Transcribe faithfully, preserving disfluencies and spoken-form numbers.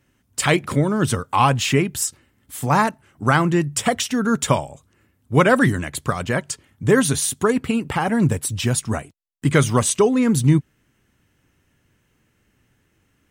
Tight corners or odd shapes? Flat, rounded, textured, or tall? Whatever your next project, there's a spray paint pattern that's just right. Because Rust-Oleum's new